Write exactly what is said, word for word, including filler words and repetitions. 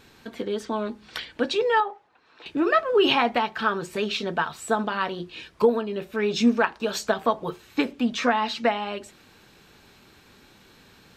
to this one. But you know, remember we had that conversation about somebody going in the fridge, you wrap your stuff up with fifty trash bags.